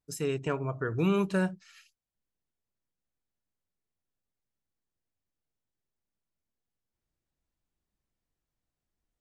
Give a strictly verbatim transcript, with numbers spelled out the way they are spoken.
Você tem alguma pergunta?